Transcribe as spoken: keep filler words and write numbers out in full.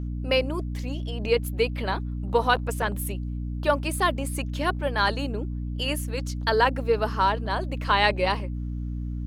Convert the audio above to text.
ਮੈਨੂੰ three idiots ਦੇਖਣਾ ਬਹੁਤ ਪਸੰਦ ਸੀ ਕਿਉਂਕਿ ਸਾਡੀ ਸਿੱਖਿਆ ਪ੍ਰਣਾਲੀ ਨੂੰ ਇਸ ਵਿੱਚ ਅਲੱਗ ਵਿਵਹਾਰ ਨਾਲ ਦਿਖਾਇਆ ਗਿਆ ਹੈ।